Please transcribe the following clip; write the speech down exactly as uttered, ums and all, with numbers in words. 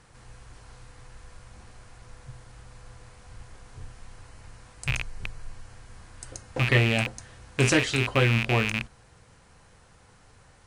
Okay, yeah. That's actually quite important.